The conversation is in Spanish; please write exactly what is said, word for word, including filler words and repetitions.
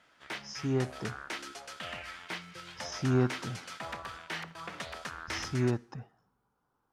siete, siete, siete.